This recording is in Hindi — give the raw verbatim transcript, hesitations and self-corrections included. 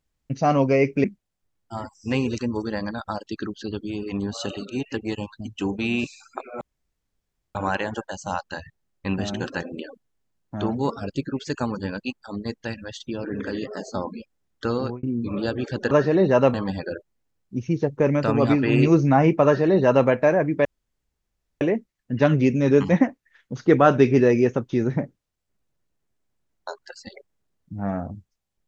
नुकसान हो गया एक प्ले। हाँ नहीं, लेकिन वो भी रहेंगे ना आर्थिक रूप से, जब ये न्यूज़ चलेगी तब ये रहेगा कि जो भी हमारे यहाँ जो पैसा आता है, इन्वेस्ट हाँ। करता है इंडिया, तो हाँ। वो आर्थिक रूप से कम हो जाएगा कि हमने इतना इन्वेस्ट किया और इनका ये ऐसा हो गया। तो वही इंडिया भी पता चले ज्यादा, खतरे में है अगर। इसी चक्कर में तो तो हम यहाँ अभी पे न्यूज ना ही पता चले ज्यादा बेटर है। अभी पहले जंग जीतने देते हम्म, हैं, उसके बाद देखी जाएगी ये सब चीजें। बात तो सही है। हाँ।